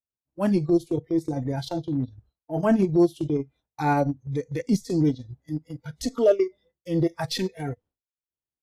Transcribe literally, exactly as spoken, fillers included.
when he goes to a place like the Ashanti region, or when he goes to the um, the, the eastern region, in, in particularly in the Achim area.